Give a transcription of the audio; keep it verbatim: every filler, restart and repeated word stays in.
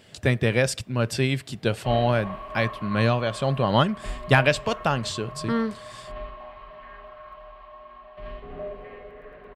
qui t'intéressent, qui te motivent, qui te font euh, être une meilleure version de toi-même. Il en reste pas tant que ça, tu sais. Mm.